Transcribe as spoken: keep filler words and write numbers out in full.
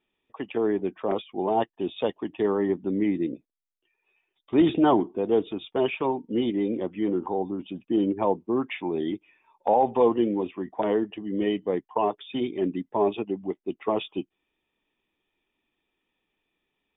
Secretary of the Trust will act as Secretary of the meeting. Please note that as a special meeting of unit holders is being held virtually, all voting was required to be made by proxy and deposited with the trust